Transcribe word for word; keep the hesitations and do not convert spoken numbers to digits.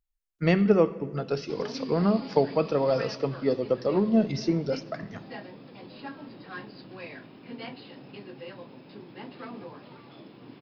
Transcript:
Membre del Club Natació Barcelona, fou quatre vegades campió de Catalunya i cinc d'Espanya.